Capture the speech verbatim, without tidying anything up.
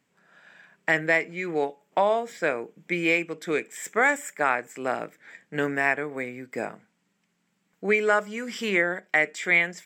and that you will also be able to express God's love no matter where you go. We love you here at Transform